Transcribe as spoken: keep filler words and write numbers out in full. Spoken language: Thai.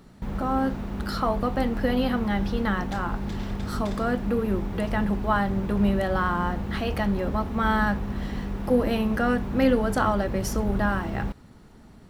ก็เขาก็เป็นเพื่อนที่ทำงานพี่นัดอ่ะเขาก็ดูอยู่ด้วยกันทุกวันดูมีเวลาให้กันเยอะมากๆกูเองก็ไม่รู้ว่าจะเอาอะไรไปสู้ได้อ่ะ